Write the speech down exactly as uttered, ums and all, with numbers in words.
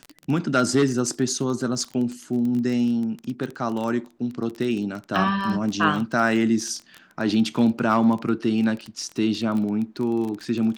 Muitas das vezes as pessoas elas confundem hipercalórico com proteína, tá? Ah, Não tá. adianta eles a gente comprar uma proteína que esteja muito, que seja muito